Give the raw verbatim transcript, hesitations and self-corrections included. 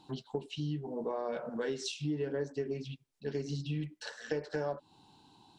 microfibre, on va, on va essuyer les restes des résidus, des résidus très très rapidement.